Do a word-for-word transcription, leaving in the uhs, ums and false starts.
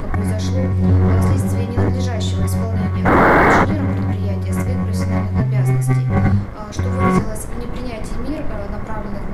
произошло вследствие ненадлежащего исполнения инженером предприятия своих профессиональных обязанностей, что выразилось в непринятии мер, направленных